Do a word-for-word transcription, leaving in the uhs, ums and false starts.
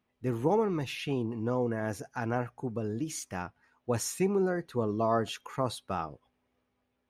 The Roman machine known as an arcuballista was similar to a large crossbow.